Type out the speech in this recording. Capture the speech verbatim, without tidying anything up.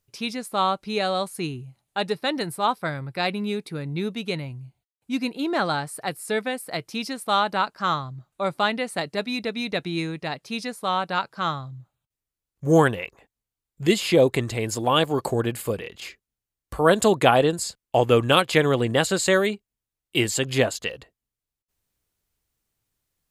Tejas Law P L L C, a defendant's law firm guiding you to a new beginning. You can email us at service at tejas law dot com or find us at w w w dot tejas law dot com. Warning: this show contains live recorded footage. Parental guidance, although not generally necessary, is suggested.